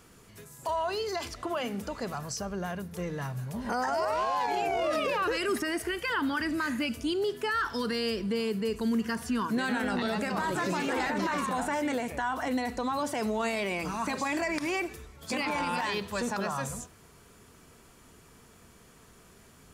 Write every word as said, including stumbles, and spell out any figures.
Hoy les cuento que vamos a hablar del amor. Ay, a ver, ¿ustedes creen que el amor es más de química o de, de, de comunicación? No, no, no, pero ¿qué pasa cuando ya las mariposas en el, en el estómago se mueren? Ah, ¿Se pueden revivir? ¿Qué piensan? Pues sí, a veces...